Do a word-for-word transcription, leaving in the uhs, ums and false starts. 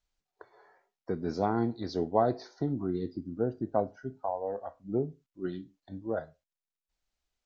The design is a white fimbriated vertical tricolour of blue, green and red.